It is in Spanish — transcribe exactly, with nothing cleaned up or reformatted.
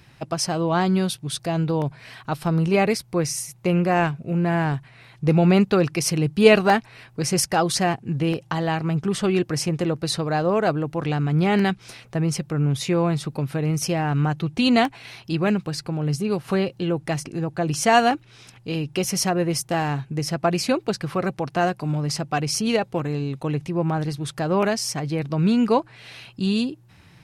ha pasado años buscando a familiares, pues tenga una... De momento, el que se le pierda, pues es causa de alarma. Incluso hoy el presidente López Obrador habló por la mañana, también se pronunció en su conferencia matutina y bueno, pues como les digo, fue localizada. Eh, ¿Qué se sabe de esta desaparición? Pues que fue reportada como desaparecida por el colectivo Madres Buscadoras ayer domingo y